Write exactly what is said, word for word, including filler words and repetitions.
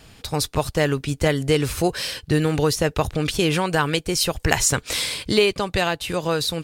Transportés à l'hôpital d'Elfaux, de nombreux sapeurs-pompiers et gendarmes étaient sur place. Les températures sont